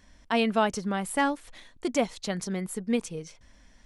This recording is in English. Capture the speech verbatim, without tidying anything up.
I invited myself, the deaf gentleman submitted.